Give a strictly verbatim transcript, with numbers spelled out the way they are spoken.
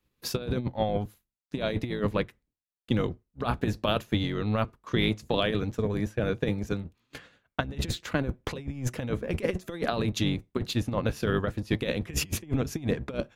absurdum of the idea of like, you know, rap is bad for you and rap creates violence and all these kind of things, and and they're just trying to play these kind of, again, it's very Ali G, which is not necessarily a reference you're getting because you've not seen it, but